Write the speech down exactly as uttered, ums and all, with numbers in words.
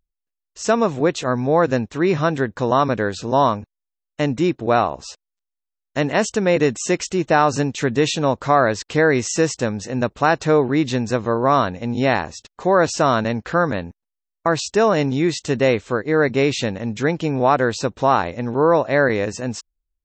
some of which are more than three hundred kilometers long, and deep wells. An estimated sixty thousand traditional Karas carries systems in the plateau regions of Iran in Yazd, Khorasan and Kerman are still in use today for irrigation and drinking water supply in rural areas and